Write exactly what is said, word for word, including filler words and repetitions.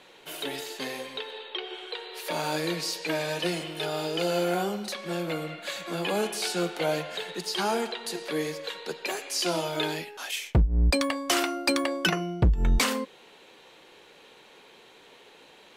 Everything, fire spreading all around my room. My world's so bright, it's hard to breathe, but that's alright. Hush.